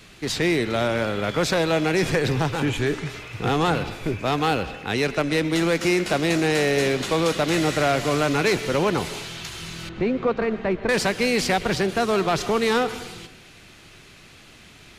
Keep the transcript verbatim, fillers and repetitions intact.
Sí, la, la cosa de las narices va, sí, sí. va mal, va mal. Ayer también Bilbekin, también eh, un poco también otra con la nariz, pero bueno. cinco treinta y tres aquí, se ha presentado el Baskonia.